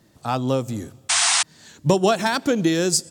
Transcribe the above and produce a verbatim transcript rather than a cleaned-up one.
I love you. But what happened is